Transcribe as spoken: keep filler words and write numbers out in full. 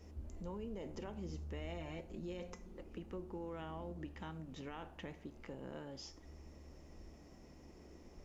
knowing that drug is bad, yet people go around become drug traffickers.